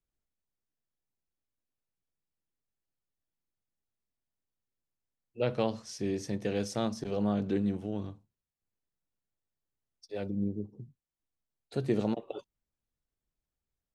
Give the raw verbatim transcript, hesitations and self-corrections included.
D'accord, c'est c'est intéressant, c'est vraiment à deux niveaux, hein. C'est à deux niveaux. Toi, t'es vraiment...